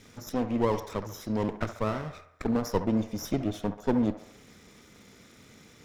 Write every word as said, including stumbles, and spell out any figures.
L'ancien village traditionnel Afar commence à bénéficier de son premier